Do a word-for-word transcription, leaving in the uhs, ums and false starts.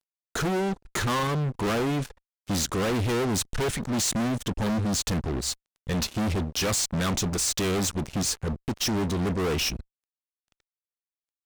Cool, calm, grave, his grey hair was perfectly smoothed upon his temples, and he had just mounted the stairs with his habitual deliberation.